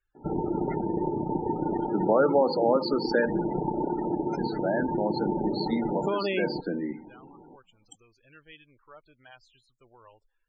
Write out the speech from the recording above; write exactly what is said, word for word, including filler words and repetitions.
The boy was also said, his land was in pursuit of his destiny. Downward fortunes of those enervated and corrupted masters of the world